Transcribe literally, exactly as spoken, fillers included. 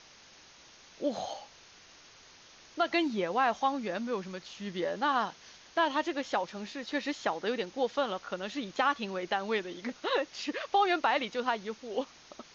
哇，那跟野外荒原没有什么区别。那那它这个小城市确实小的有点过分了，可能是以家庭为单位的一个方圆百里就它一户。